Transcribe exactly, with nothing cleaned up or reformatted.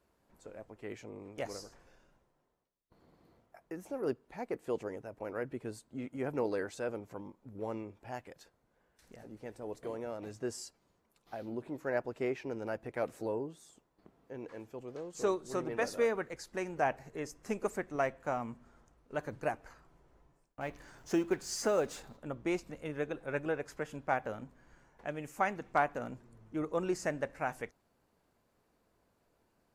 So application, yes. whatever. It's not really packet filtering at that point, right? Because you, you have no layer seven from one packet. Yeah. You can't tell what's going on. Is this, I'm looking for an application and then I pick out flows and, and filter those? So, so the best way I would explain that is think of it like, um, like a grep, right? So you could search, you know, based on a regular, regular expression pattern, and when you find that pattern, you would only send the traffic.